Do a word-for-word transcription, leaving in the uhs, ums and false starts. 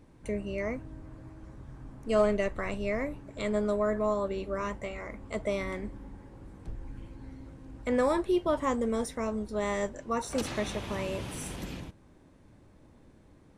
through here. You'll end up right here, and then the word wall will be right there at the end. And the one people have had the most problems with, watch these pressure plates.